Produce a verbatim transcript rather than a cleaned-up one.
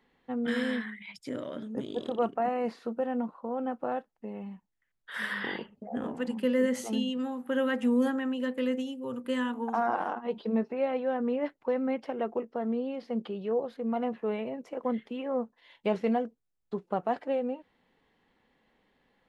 A mí, Ay, Dios después tu mío. papá es súper enojón aparte. Ay, Pucha, no, pero ¿y qué le sí. decimos? Pero ayúdame, amiga, ¿qué le digo? ¿Qué hago? Ay, que me pida ayuda a mí, después me echan la culpa a mí, dicen que yo soy mala influencia contigo. Y al final, tus papás creen eso.